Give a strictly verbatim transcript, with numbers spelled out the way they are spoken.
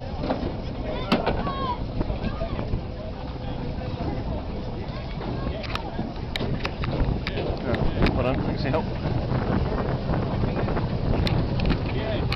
Hold on, I can see help.